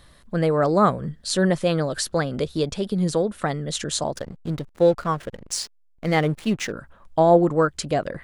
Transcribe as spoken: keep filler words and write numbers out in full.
When they were alone, Sir Nathaniel explained that he had taken his old friend Mister Salton into full confidence, and that in future all would work together